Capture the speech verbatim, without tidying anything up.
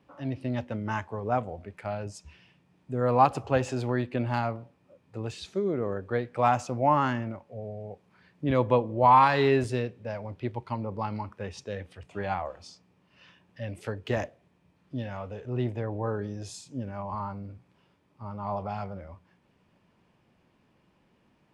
anything at the macro level, because there are lots of places where you can have delicious food or a great glass of wine, or, you know, but why is it that when people come to a Blind Monk, they stay for three hours and forget, you know, they leave their worries, you know, on, on Olive Avenue?